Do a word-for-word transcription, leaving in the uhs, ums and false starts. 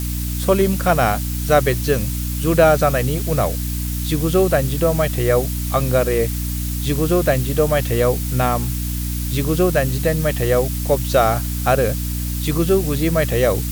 सलीम खानआ जावेदजों जुदा जानायनि उनाव जिगुजौ दाइनजिद' मायथाइयाव अंगारे, जिगुजौ दाइनजिद' मायथाइयाव नाम, जिगुजौ दाइनजिदाइन मायथाइयाव कब्जा आरो जिगुजौ गुजि मायथाइयाव